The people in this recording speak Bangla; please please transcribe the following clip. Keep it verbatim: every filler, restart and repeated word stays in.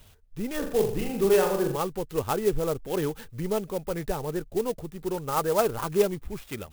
দিনের পর দিন ধরে আমাদের মালপত্র হারিয়ে ফেলার পরেও বিমান কোম্পানিটা আমাদের কোনো ক্ষতিপূরণ না দেওয়ায় রাগে আমি ফুঁসছিলাম।